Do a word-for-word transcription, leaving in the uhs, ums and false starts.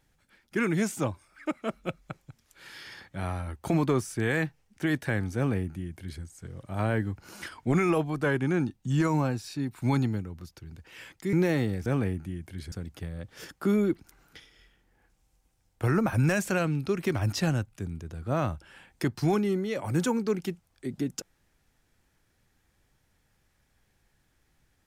결혼을 했어. 야, 코모도스의 Three Times a Lady 들으셨어요. 아이고, 오늘 러브 다이리는 이영하 씨 부모님의 러브 스토리인데 끝내의 Lady 들으셔서 이렇게 그 별로 만날 사람도 이렇게 많지 않았던 데다가 그 부모님이 어느 정도 이렇게 이렇게